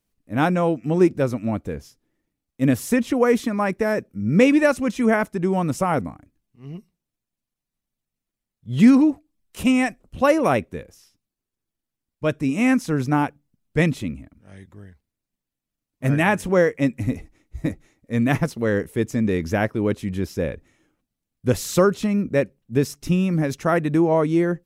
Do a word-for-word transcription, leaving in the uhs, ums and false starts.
and I know Malik doesn't want this, in a situation like that, maybe that's what you have to do on the sideline. Mm-hmm. You can't play like this. But the answer is not benching him. I agree. And I that's agree. where and, and that's where it fits into exactly what you just said. The searching that this team has tried to do all year,